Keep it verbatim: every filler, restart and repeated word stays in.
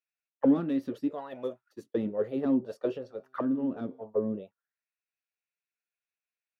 Arone subsequently moved to Spain, where he held discussions with Cardinal Alberoni.